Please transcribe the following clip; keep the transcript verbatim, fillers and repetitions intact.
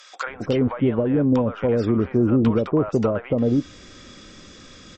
Украинские военные положили свою жизнь за то, чтобы остановить